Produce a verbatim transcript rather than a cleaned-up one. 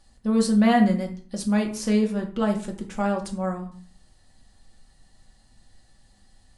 There was a man in it as might save a life at the trial tomorrow.